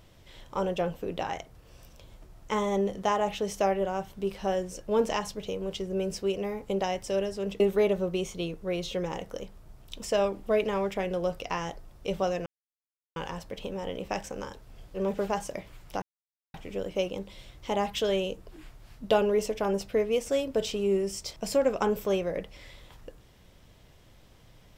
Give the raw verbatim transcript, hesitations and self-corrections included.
on a junk food diet. And that actually started off because once aspartame, which is the main sweetener in diet sodas, the rate of obesity raised dramatically. So right now we're trying to look at if whether or not aspartame had any effects on that. And my professor, Doctor Julie Fagan, had actually done research on this previously, but she used a sort of unflavored